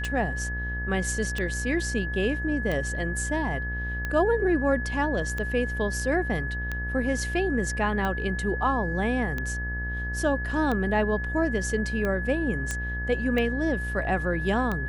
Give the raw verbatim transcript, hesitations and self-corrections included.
Tress, my sister Circe gave me this and said, "Go and reward Talus the faithful servant, for his fame is gone out into all lands. So come, and I will pour this into your veins, that you may live forever young."